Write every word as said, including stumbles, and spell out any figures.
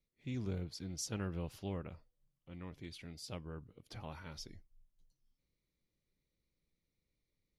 He lives in Centerville, Florida, a northeastern suburb of Tallahassee.